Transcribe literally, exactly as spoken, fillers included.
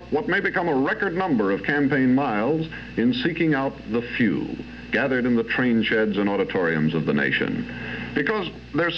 what may become a record number of campaign miles in seeking out the few gathered in the train sheds and auditoriums of the nation. Because there's